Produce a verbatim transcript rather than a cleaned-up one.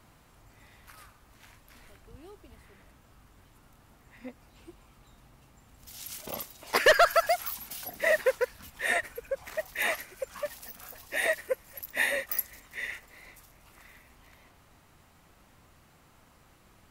Tuyo, pinasunod.